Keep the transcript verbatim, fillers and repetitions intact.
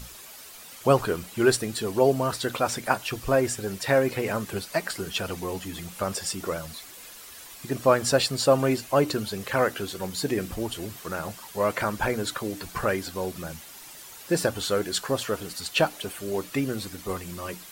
Welcome, you're listening to a Rolemaster Classic actual play set in Terry K. Anther's excellent Shadow World using Fantasy Grounds. You can find session summaries, items and characters on Obsidian Portal, for now, where our campaign is called The Praise of Old Men. This episode is cross-referenced as Chapter four, Demons of the Burning Night,